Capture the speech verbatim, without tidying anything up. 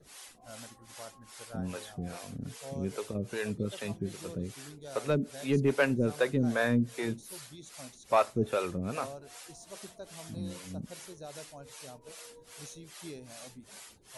Medical department कर रहा है। ये तो काफी इंटरेस्टिंग चीज बताई। मतलब ये डिपेंड करता है कि मैं किस बात पे चल रहा हूँ, है ना। और इस वक्त तक हमने सत्तर से ज्यादा पॉइंट्स यहाँ पे रिसीव किए हैं अभी।